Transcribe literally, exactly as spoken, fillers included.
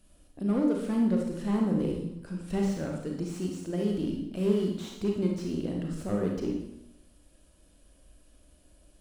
An older friend of the family, confessor of the deceased lady, age, dignity, and authority.